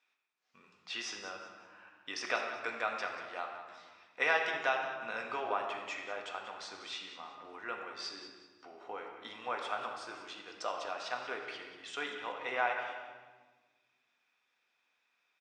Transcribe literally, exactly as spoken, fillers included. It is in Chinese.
嗯，其实呢，也是刚跟刚讲的一样 ，A I 订单能够完全取代传统伺服器吗？我认为是不会，因为传统伺服器的造价相对便宜，所以以后 A I